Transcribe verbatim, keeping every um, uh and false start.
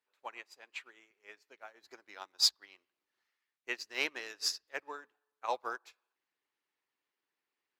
twentieth century is the guy who's going to be on the screen. His name is Edward Albert